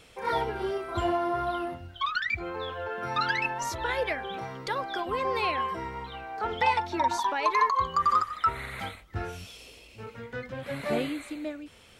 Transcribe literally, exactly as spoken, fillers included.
Spider, don't go in there. Come back here, Spider. Lazy Mary.